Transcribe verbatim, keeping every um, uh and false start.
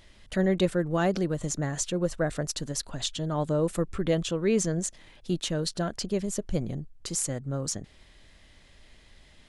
Turner differed widely with his master with reference to this question, although for prudential reasons he chose not to give his opinion to said Mosen.